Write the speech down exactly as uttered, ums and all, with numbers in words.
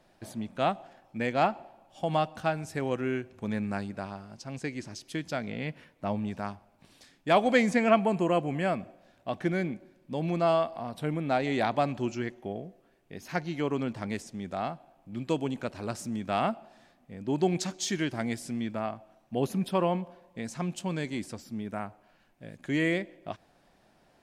했습니까? 내가 험악한 세월을 보냈나이다. 창세기 사십칠 장에 나옵니다. 야곱의 인생을 한번 돌아보면 그는 너무나 젊은 나이에 야반 도주했고 사기 결혼을 당했습니다. 눈 떠보니까 달랐습니다. 노동 착취를 당했습니다. 머슴처럼 삼촌에게 있었습니다. 그의